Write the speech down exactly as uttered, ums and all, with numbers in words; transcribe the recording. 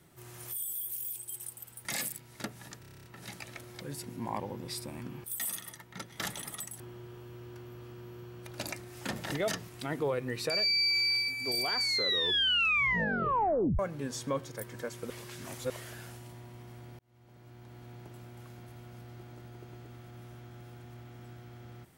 What is the model of this thing? There you go. Alright, go ahead and reset it. The last setup. Go ahead and do the smoke detector test for the smoke.